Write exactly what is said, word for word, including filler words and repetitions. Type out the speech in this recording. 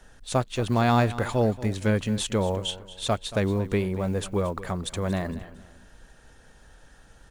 Such as my eyes behold these virgin stores, such they will be when this world comes to an end.